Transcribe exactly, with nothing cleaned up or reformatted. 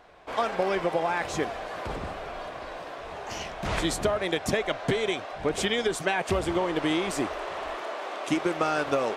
Unbelievable action. She's starting to take a beating, but she knew this match wasn't going to be easy. Keep in mind, though,